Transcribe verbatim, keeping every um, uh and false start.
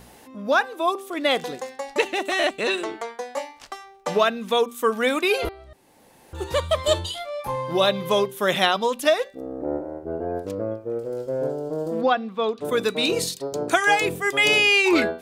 One vote for Nedley. One vote for Rudy. One vote for Hamilton. One vote for the Beast. Hooray for me!